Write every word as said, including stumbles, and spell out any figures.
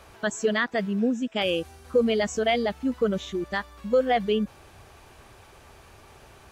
Appassionata di musica e, come la sorella più conosciuta, vorrebbe